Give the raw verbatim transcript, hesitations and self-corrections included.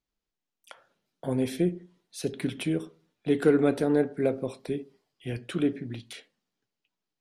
En effet, cette culture, l'école maternelle peut l'apporter, et à tous les publics.